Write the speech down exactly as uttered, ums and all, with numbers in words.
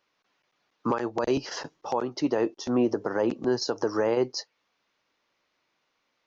My wife pointed out to me the brightness of the red.